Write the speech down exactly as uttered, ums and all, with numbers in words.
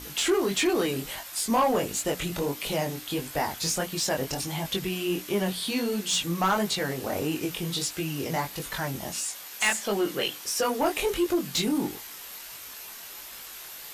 truly, truly small ways that people can give back. Just like you said, it doesn't have to be in a huge monetary way. It can just be an act of kindness. Absolutely. So what can people do